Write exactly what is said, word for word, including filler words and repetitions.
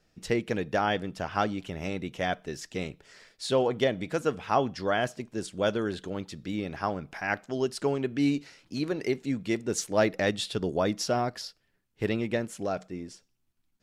taking a dive into how you can handicap this game. So again, because of how drastic this weather is going to be and how impactful it's going to be, even if you give the slight edge to the White Sox hitting against lefties,